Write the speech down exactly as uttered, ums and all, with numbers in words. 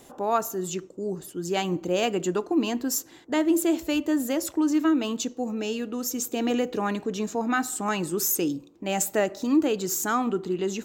propostas de cursos e a entrega de documentos devem ser feitas exclusivamente por meio do Sistema Eletrônico de Informações, o S E I. Nesta quinta edição do Trilhas de